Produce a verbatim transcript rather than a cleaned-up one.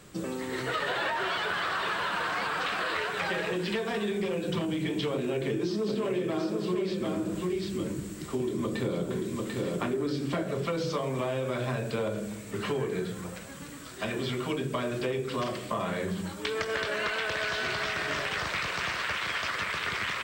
Okay, to get back, you didn't go into Tom Beacon joining. Okay, this is a story about a policeman, a policeman called McCurk, McCurk, and it was in fact the first song that I ever had uh, recorded, and it was recorded by the Dave Clark Five.